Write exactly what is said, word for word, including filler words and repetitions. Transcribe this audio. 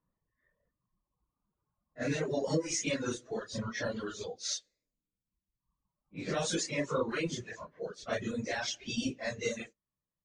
And then it will only scan those ports and return the results. You can also scan for a range of different ports by doing dash P, and then if